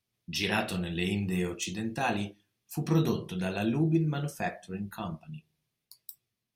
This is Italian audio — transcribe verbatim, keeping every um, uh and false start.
Girato nelle Indie occidentali, fu prodotto dalla Lubin Manufacturing Company.